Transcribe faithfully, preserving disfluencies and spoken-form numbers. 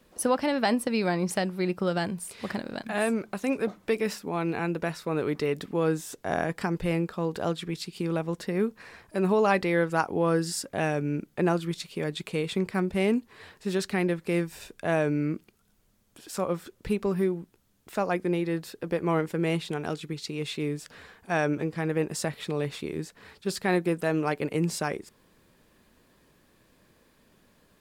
So what kind of events have you run? You said really cool events. What kind of events? Um, I think the biggest one and the best one that we did was a campaign called L G B T Q Level two. And the whole idea of that was um, an L G B T Q education campaign to just kind of give um, sort of people who felt like they needed a bit more information on L G B T issues um, and kind of intersectional issues, just to kind of give them like an insight.